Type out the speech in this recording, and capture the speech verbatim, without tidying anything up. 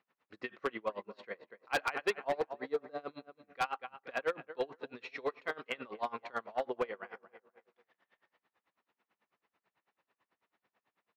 did pretty well in this trade. I, I think all three of them got better, both in the short term and the long term, all the way around.